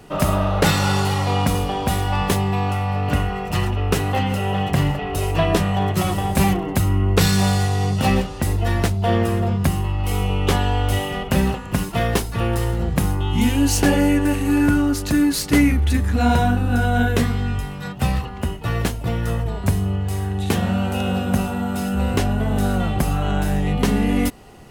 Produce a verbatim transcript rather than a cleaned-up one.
You say the hill's too steep to climb.